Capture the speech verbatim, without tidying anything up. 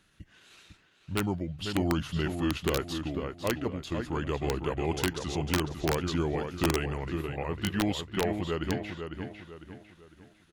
Memorable stories from their first day at school. eight two two three double oh double oh. Text us on zero four eight zero eight one three nine five. Did yours go off without a hitch?